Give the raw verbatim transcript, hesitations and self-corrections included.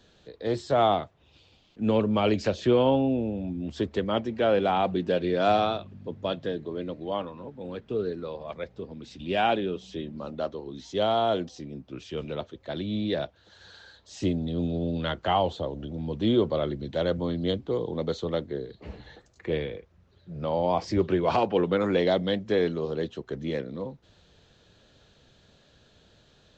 esa normalización sistemática de la arbitrariedad por parte del gobierno cubano, ¿no? Con esto de los arrestos domiciliarios, sin mandato judicial, sin instrucción de la fiscalía, sin ninguna causa o ningún motivo para limitar el movimiento. Una persona que, que no ha sido privado, por lo menos legalmente, de los derechos que tiene, ¿no?